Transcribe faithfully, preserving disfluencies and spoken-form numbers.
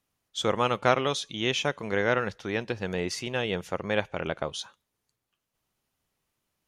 Su hermano Carlos y ella congregaron estudiantes de medicina y enfermeras para la causa.